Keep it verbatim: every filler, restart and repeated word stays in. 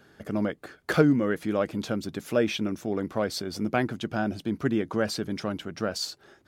economic coma, if you like, in terms of deflation and falling prices. And the Bank of Japan has been pretty aggressive in trying to address